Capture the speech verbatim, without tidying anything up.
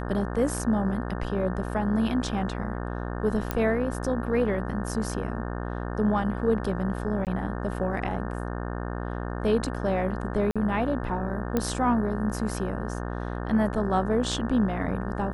but at this moment appeared the friendly enchanter, with a fairy still greater than Soussio, the one who had given Florina the four eggs. They declared that their united power was stronger than Soussio's, and that the lovers should be married without